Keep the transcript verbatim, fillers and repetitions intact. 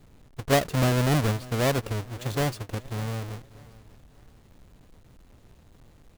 It brought to my remembrance the relative which is also kept in ornament.